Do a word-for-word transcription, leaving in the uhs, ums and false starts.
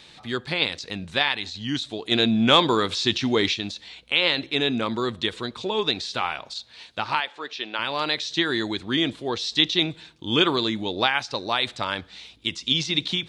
your pants, and that is useful in a number of situations and in a number of different clothing styles. The high friction nylon exterior with reinforced stitching literally will last a lifetime. It's easy to keep